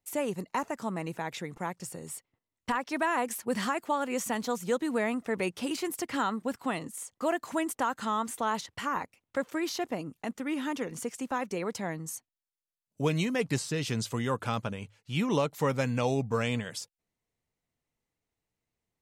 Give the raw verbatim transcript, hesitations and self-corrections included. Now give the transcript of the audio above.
safe and ethical manufacturing practices. Pack your bags with high-quality essentials you'll be wearing for vacations to come with Quince. Go to quince.com slash pack for free shipping and three sixty-five day returns. When you make decisions for your company, you look for the no-brainers.